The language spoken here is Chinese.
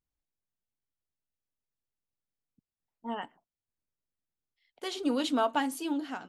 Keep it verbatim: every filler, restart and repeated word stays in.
哎，但是你为什么要办信用卡